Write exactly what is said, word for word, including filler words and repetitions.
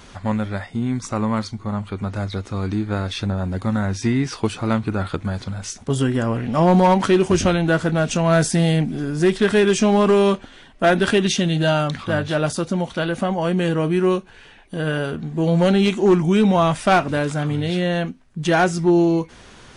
الرحمن الرحیم. سلام عرض میکنم خدمت حضرت عالی و شنوندگان عزیز. خوشحالم که در خدمتتون هستم. بزرگوارین آقا، ما هم خیلی خوشحالیم در خدمت شما هستیم. ذکر خیر شما رو بنده خیلی شنیدم. در جلسات مختلف هم آقای مهرابی رو به عنوان یک الگوی موفق در زمینه جذب و